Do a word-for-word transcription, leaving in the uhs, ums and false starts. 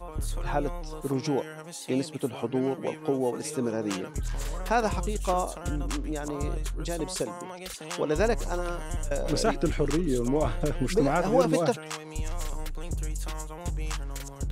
حالة رجوع لنسبة الحضور والقوة والاستمرارية. هذا حقيقة يعني جانب سلبي، ولذلك أنا مساحة الحرية والمجتمعات هو في